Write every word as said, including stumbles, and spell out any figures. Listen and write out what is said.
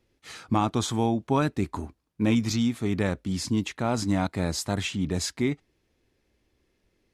Má to svou poetiku. Nejdřív jde písnička z nějaké starší desky,